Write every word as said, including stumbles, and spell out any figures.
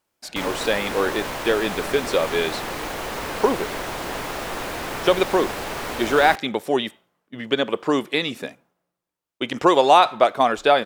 asking or saying, or it, they're in defense of is, prove it. Show me the proof. Because you're acting before you've, you've been able to prove anything. We can prove a lot about Connor Stallion.